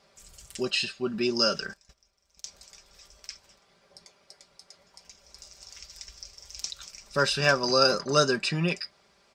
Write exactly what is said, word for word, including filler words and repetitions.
which would be leather. First we have a le leather tunic.